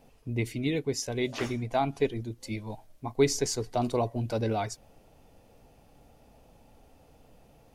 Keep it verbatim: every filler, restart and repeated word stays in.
Definire questa legge limitante è riduttivo, ma questa è soltanto la punta dell'iceberg.